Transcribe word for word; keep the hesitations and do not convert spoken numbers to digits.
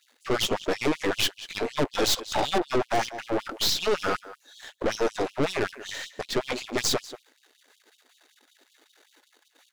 personal behaviors can help us follow the right work sooner rather than later until we can get some